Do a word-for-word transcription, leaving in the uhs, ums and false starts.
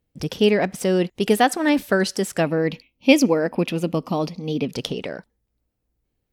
Decatur episode, because that's when I first discovered his work, which was a book called Native Decatur.